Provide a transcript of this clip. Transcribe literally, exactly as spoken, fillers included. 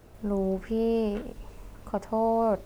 รู้พี่ขอโทษ